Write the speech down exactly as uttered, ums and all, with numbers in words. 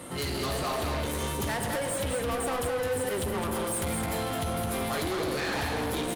In Los Altos. Best place to be in Los Altos is Normal. Are you a math?